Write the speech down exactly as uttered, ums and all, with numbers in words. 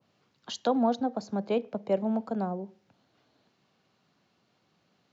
что можно посмотреть по первому каналу